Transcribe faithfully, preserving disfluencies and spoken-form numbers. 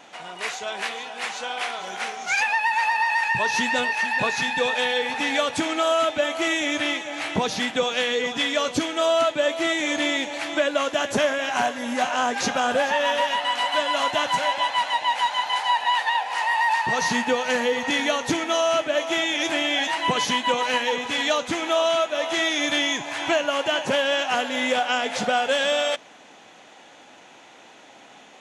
پاشیدن پاشید و عیدیاتونو بگیری، پاشید و عیدیاتونو بگیری، ولادت علی اکبره، ولادت. پاشید و عیدیاتونو بگیری، پاشید و عیدیاتونو بگیری، ولادت علی اکبره.